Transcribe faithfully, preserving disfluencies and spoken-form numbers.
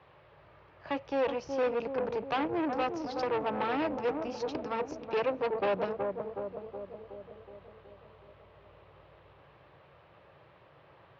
Хоккей Россия-Великобритания двадцать второго мая две тысячи двадцать первого года.